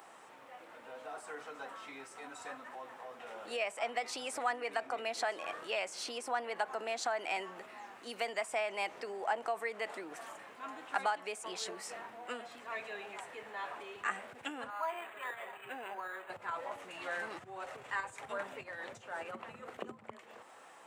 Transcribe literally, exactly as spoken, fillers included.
The, the assertion that she is innocent of all, all the... Yes, and that she is one with the commission. Yes, she is one with the commission and even the Senate to uncover the truth about these issues. Mm. She's arguing his kidnapping. Ah. Mm. Why mm. for the Calooc mayor would ask for a fair trial? Do you feel